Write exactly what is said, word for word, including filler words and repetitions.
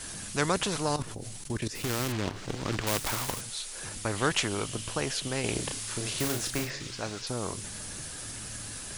There much is lawful, which is here unlawful unto our powers, by virtue of the place made for the human species as its own.